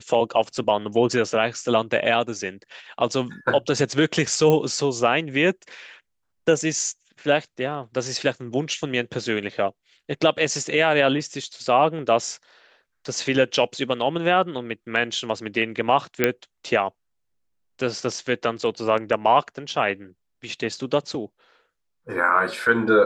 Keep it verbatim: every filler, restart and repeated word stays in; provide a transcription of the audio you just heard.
Volk aufzubauen, obwohl sie das reichste Land der Erde sind. Also ob das jetzt wirklich so, so sein wird, das ist vielleicht, ja, das ist vielleicht ein Wunsch von mir, ein persönlicher. Ich glaube, es ist eher realistisch zu sagen, dass, dass viele Jobs übernommen werden und mit Menschen, was mit denen gemacht wird, tja, das, das wird dann sozusagen der Markt entscheiden. Wie stehst du dazu? Ja, ich finde,